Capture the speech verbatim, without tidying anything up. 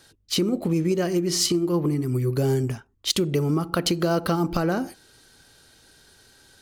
Kimu ku bibira ebisinga obunene mu Uganda kitudde mu makkati ga Kampala